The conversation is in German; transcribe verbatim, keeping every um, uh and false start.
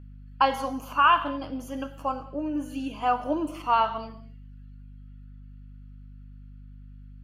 Also umfahren im Sinne von um sie herumfahren.